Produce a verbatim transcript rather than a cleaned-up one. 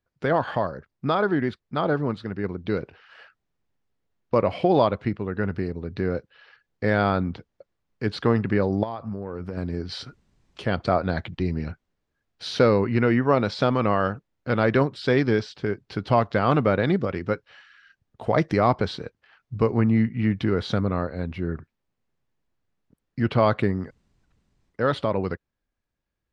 they are hard. Not everybody's, not everyone's going to be able to do it, but a whole lot of people are going to be able to do it. And it's going to be a lot more than is camped out in academia. So, you know, you run a seminar, and I don't say this to, to talk down about anybody, but quite the opposite. But when you, you do a seminar and you're, you're talking Aristotle with a